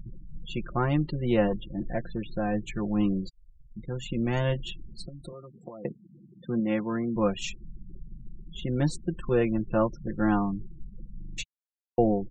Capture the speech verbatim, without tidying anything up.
She climbed to the edge and exercised her wings until she managed some sort of flight to a neighboring bush. She missed the twig and fell to the ground. She was cold.